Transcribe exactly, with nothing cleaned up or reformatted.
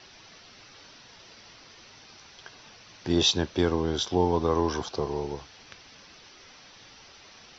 песня первое слово дороже второго